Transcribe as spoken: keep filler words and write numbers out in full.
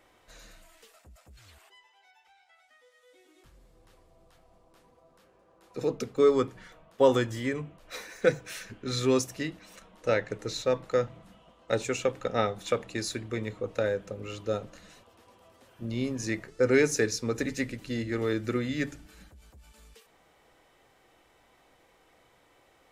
Вот такой вот паладин. Жесткий. Так, это шапка. А что шапка? А, в шапке судьбы не хватает, там же, да. Ниндзик, рыцарь, смотрите, какие герои. Друид.